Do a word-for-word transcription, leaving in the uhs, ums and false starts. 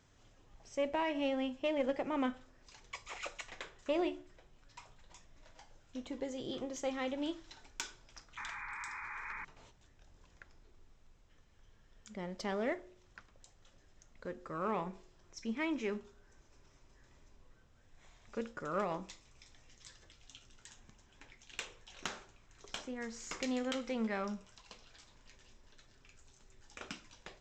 Say bye, Haley. Haley, look at Mama. Haley. You too busy eating to say hi to me? Gotta tell her? Good girl. It's behind you. Good girl. See our skinny little dingo.